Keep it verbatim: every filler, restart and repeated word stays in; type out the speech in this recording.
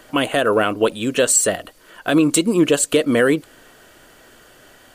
my head around what you just said. I mean, didn't you just get married?